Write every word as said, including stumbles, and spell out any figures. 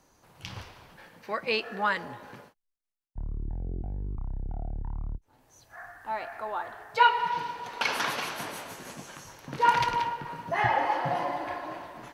four eight one. All right, go wide. Jump! Jump!